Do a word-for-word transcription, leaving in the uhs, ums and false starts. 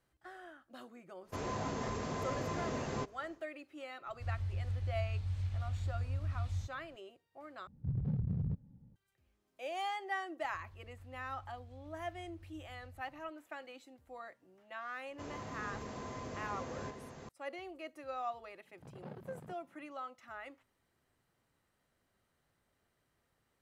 But we gonna see. So it's currently one thirty p m I'll be back at the end of the day and I'll show you how shiny or not. And I'm back. It is now eleven p m So I've had on this foundation for nine and a half hours. So I didn't get to go all the way to fifteen. This is still a pretty long time.